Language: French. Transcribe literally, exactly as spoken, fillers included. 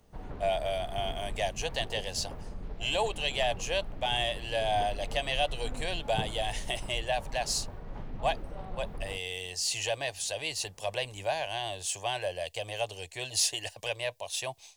euh, un, un gadget intéressant. L'autre gadget, ben la, la caméra de recul, ben il y a un lave-glace. Ouais, ouais. Et si jamais, vous savez, c'est le problème d'hiver, hein. Souvent, la, la caméra de recul, c'est la première portion